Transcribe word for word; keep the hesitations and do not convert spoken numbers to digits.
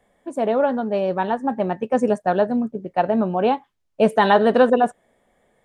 mi cerebro en donde van las matemáticas y las tablas de multiplicar de memoria, están las letras de las